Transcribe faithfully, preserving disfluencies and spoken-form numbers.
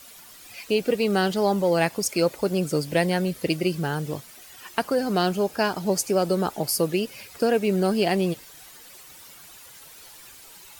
Jej prvým manželom bol rakúsky obchodník so zbraňami Friedrich Mandl. Ako jeho manželka hostila doma osoby, ktoré by mnohí ani ne...